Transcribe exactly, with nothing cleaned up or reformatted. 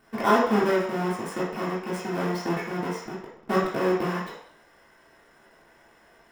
But I can recognize a psychotic as he was and distant, not very bad.